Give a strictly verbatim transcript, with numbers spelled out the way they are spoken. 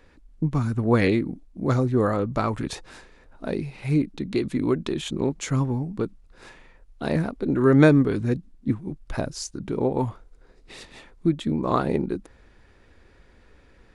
By the way, while you're about it, I hate to give you additional trouble, but I happen to remember that you will pass the door. Would you mind?